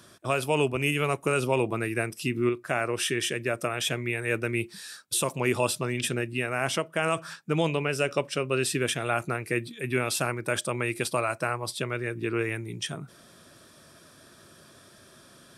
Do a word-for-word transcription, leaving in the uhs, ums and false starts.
Ha ez valóban így van, akkor ez valóban egy rendkívül káros, és egyáltalán semmilyen érdemi szakmai haszna nincsen egy ilyen ársapkának, de mondom, ezzel kapcsolatban azért szívesen látnánk egy, egy olyan számítást, amelyik ezt alátámasztja, mert egyelőre ilyen nincsen.